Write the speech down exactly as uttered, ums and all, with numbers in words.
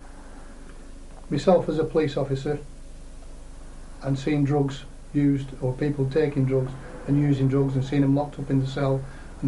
Myself as a police officer and seeing drugs used, or people taking drugs and using drugs and seeing them locked up in the cell